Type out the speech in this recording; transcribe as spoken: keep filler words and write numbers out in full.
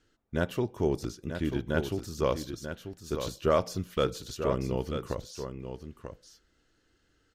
Natural causes included natural, natural disasters, natural disasters such as droughts and floods destroying northern crops. Destroying northern crops.